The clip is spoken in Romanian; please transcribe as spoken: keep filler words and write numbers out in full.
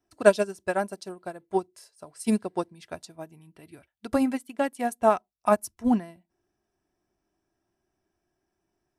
Încurajează speranța celor care pot sau simt că pot mișca ceva din interior. După investigația asta, ați spune